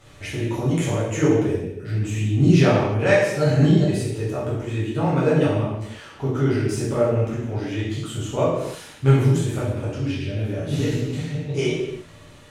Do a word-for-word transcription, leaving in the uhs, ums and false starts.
Je fais des chroniques sur l'actu européenne. Je ne suis ni Gérard Meulex, ni, et c'est peut-être un peu plus évident, Madame Irma. Quoique je ne sais pas non plus pour juger qui que ce soit. Même vous, Stéphane, après tout, j'ai jamais vérifié. Et